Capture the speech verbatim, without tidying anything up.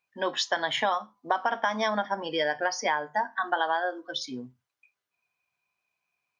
No obstant això, va pertànyer a una família de classe alta amb elevada educació.